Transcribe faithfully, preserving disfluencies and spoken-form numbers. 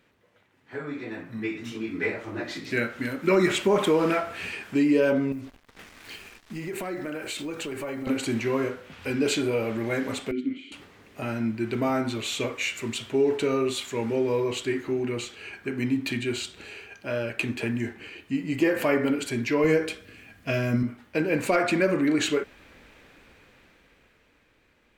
How are we going to make the team even better for next season? Yeah, yeah. No, you're spot on that. The um, you get five minutes, literally five minutes to enjoy it, and this is a relentless business. And the demands are such from supporters, from all the other stakeholders, that we need to just uh, continue. You, you get five minutes to enjoy it, um, and in fact, you never really switch.